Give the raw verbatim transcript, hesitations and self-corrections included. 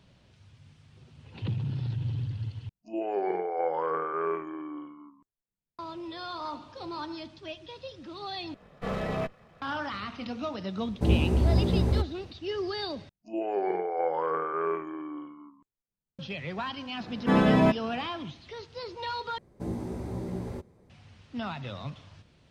Oh no, come on you twit, get it going. All right, it'll go with a good kick. Well, if it doesn't, you will. Jerry, why didn't you ask me to bring it to your house? Because there's nobody... No, I don't.